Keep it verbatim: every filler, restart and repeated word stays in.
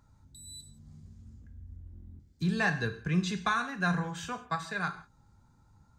Il L E D principale da rosso passerà